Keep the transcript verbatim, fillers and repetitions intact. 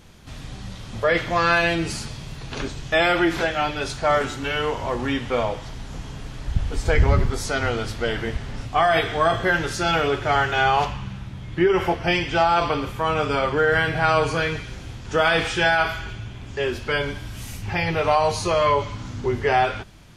Brake lines, just everything on this car is new or rebuilt. Let's take a look at the center of this baby. All right, we're up here in the center of the car now. Beautiful paint job on the front of the rear end housing. Drive shaft has been painted also. We've got